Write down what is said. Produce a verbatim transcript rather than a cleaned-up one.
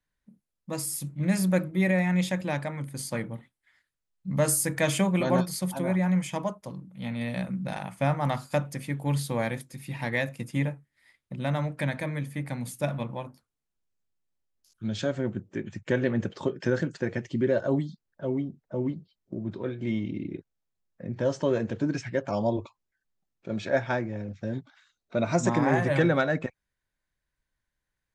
بس بنسبة كبيرة يعني شكلي هكمل في السايبر. بس كشغل ما انا برضه سوفت وير انا يعني مش هبطل يعني، ده فاهم، انا خدت فيه كورس وعرفت فيه حاجات كتيرة اللي انا ممكن اكمل فيه كمستقبل برضه. انا شايفك بت... بتتكلم، انت بتدخل انت داخل في تراكات كبيره قوي قوي قوي، وبتقول لي انت يا اسطى انت بتدرس حاجات عمالقه، فمش اي حاجه يعني، فاهم؟ فانا ما حاسك انك عارف. بتتكلم عليا